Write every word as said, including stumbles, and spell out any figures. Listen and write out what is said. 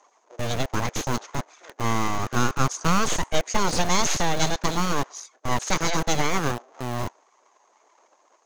de par l'accent euh, en, en France. Et puis en jeunesse, il y a notamment euh, Serre à l'air des Verts, euh,